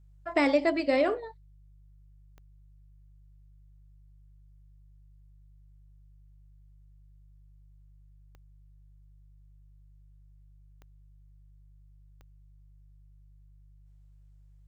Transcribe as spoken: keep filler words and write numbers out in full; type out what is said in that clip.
पहले कभी गए हो?